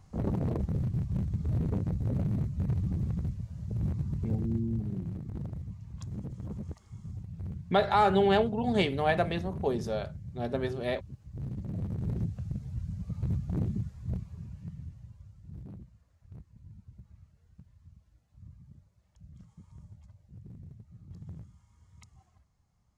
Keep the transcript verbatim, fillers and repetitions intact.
Mas, ah, não é um Gloomhaven, não é da mesma coisa. Não é da mesma. É...